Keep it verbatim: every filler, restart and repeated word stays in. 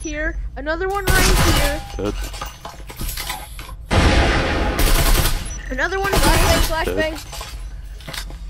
here. Another one right here. Good. Another one right there, flashbang.